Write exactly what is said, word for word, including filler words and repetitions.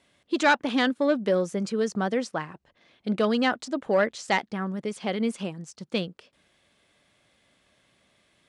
He dropped the handful of bills into his mother's lap, and going out to the porch, sat down with his head in his hands to think.